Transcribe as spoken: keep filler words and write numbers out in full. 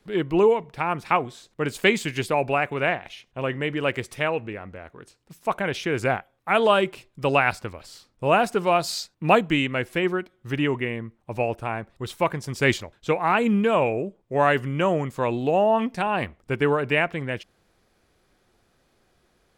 It blew up Tom's house, but his face was just all black with ash. And like maybe like his tail would be on backwards. The fuck kind of shit is that? I like The Last of Us. The Last of Us might be my favorite video game of all time. It was fucking sensational. So I know, or I've known for a long time, that they were adapting that shit.